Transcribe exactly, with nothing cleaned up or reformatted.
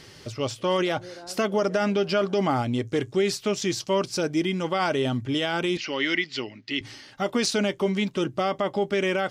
La sua storia sta guardando già al domani e per questo si sforza di rinnovare e ampliare i suoi orizzonti. A questo ne è convinto il Papa, coopererà